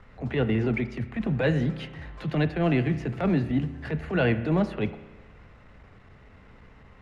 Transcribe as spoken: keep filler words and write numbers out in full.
Accomplir des objectifs plutôt basiques, tout en nettoyant les rues de cette fameuse ville, Redfall arrive demain sur les